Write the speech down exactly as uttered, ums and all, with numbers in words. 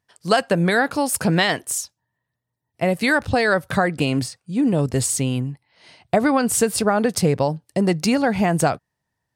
Let the miracles commence. And if you're a player of card games, you know this scene. Everyone sits around a table, and the dealer hands out